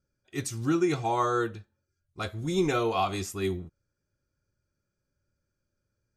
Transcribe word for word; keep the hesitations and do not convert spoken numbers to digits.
it's really hard. Like, we know, obviously,